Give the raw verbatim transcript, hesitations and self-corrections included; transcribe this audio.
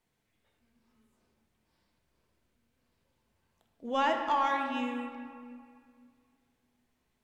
What are you?